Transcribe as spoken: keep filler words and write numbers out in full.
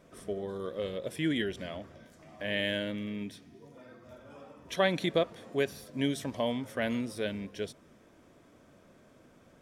for uh, a few years now, and try and keep up with news from home, friends, and just